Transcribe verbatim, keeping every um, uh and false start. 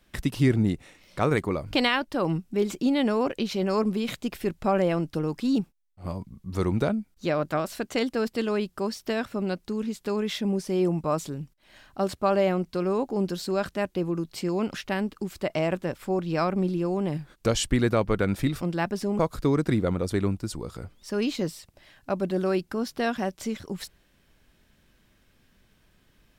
Richtig Hirni. Gell, Regula? Genau, Tom, weil das Innenohr ist enorm wichtig für die Paläontologie. Ja, warum denn? Ja, das erzählt uns der Loïc Costeur vom Naturhistorischen Museum Basel. Als Paläontolog untersucht er die Evolutionsstände auf der Erde vor Jahrmillionen. Das spielt aber dann viele Faktoren drin, wenn man das untersuchen will. So ist es. Aber der Loïc Costeur hat sich auf